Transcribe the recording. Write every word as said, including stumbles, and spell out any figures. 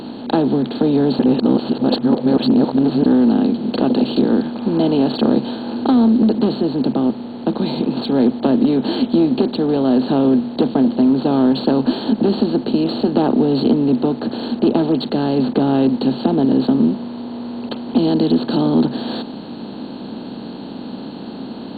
I worked for years at a hypnosis organization, and I got to hear many a story. Um, this isn't about acquaintance rape, but you, you get to realize how different things are. So this is a piece that was in the book, The Average Guy's Guide to Feminism, and it is called